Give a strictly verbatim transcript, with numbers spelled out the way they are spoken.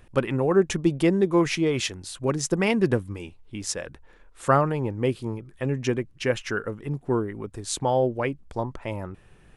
But in order to begin negotiations, what is demanded of me?" he said, frowning and making an energetic gesture of inquiry with his small, white, plump hand.